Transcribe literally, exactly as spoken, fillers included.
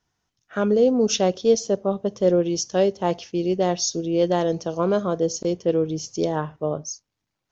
حمله موشکی سپاه به تروریستهای تکفیری در سوریه در انتقام حادثهی تروریستی اهواز